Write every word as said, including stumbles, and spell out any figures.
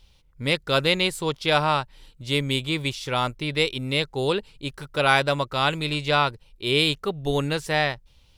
में कदें नेईं सोचेआ हा जे मिगी विश्रांति दे इन्ने कोल इक कराए दा मकान मिली जाग। एह् इक बोनस ऐ!